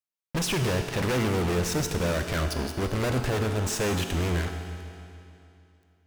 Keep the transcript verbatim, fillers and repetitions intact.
Mister Dick had regularly assisted at our councils with a meditative and sage demeanor.